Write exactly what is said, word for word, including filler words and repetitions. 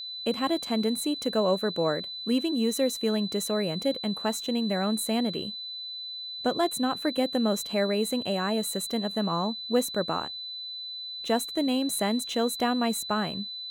It had a tendency to go overboard, leaving users feeling disoriented and questioning their own sanity. But let's not forget the most hair-raising A I assistant of them all, Whisperbot. Just the name sends chills down my spine.